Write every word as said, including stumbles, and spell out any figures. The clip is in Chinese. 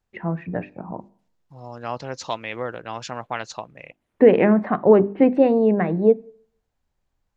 超市的时候。哦，然后它是草莓味儿的，然后上面画着草莓。对，然后草我最建议买椰